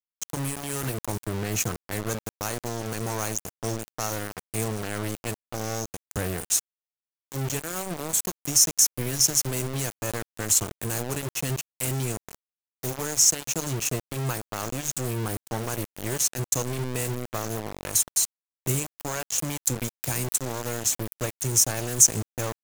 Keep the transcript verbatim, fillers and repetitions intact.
communion and confirmation. I read the Bible, memorized the Holy Father, Hail Mary, and all the prayers. In general, most of these experiences made me a better person, and I wouldn't change any of them. They were essential in shaping my values during my formative years and taught me many valuable lessons. They encouraged me to be kind to others, reflect in silence, and help